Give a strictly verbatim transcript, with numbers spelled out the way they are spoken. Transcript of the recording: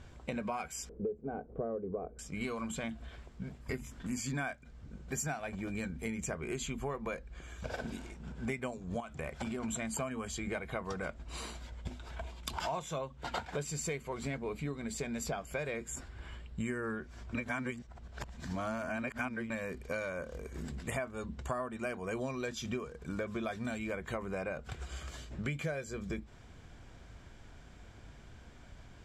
in a box that's not priority box. You get what I'm saying? If it's not, it's not like you get any type of issue for it, but they don't want that. You get what I'm saying? So anyway, so you got to cover it up. Also, let's just say, for example, if you were going to send this out FedEx, your Anaconda, my Anaconda, uh, have a priority label. They won't let you do it. They'll be like, no, you got to cover that up because of the